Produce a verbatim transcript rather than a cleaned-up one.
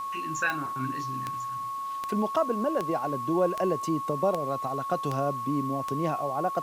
الإنسان ومن أجل الإنسان. في المقابل ما الذي على الدول التي تضررت علاقتها بمواطنيها أو علاقة